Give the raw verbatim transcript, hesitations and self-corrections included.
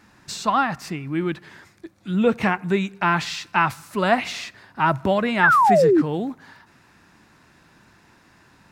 society. We would look at the our, sh- our flesh, our body, our physical,